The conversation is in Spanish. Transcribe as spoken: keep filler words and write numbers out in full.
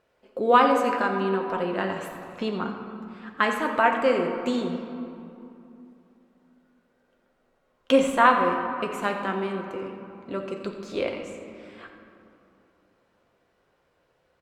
cuál es el camino para ir a la cima, a esa parte de ti que sabe exactamente lo que tú quieres.